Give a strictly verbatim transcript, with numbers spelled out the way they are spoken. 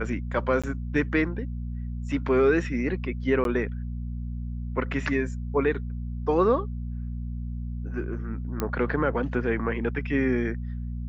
Así, capaz depende si puedo decidir qué quiero oler. Porque si es oler todo, eh, no creo que me aguante. O sea, imagínate que